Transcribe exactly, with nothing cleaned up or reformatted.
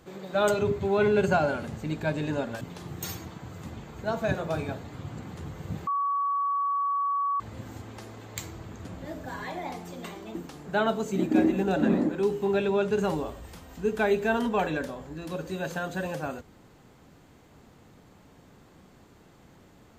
ഇതാണ് ഒരു ഉപ്പ് പോലുള്ളൊരു സാധനമാണ് സിലിക്ക ജെല്ല് എന്ന് പറഞ്ഞാൽ. ഇതാ ഫാൻ ഓഫ് ആക്കിക്കാം. ഇതാണ് അപ്പോൾ സിലിക്ക ജെല്ല് എന്ന് പറഞ്ഞാൽ ഒരു ഉപ്പും കല്ല് പോലത്തെ ഒരു സംഭവം. ഇത് കഴിക്കാനൊന്നും പാടില്ല കേട്ടോ, ഇത് കുറച്ച് വിഷാംശം അടങ്ങിയ സാധനം.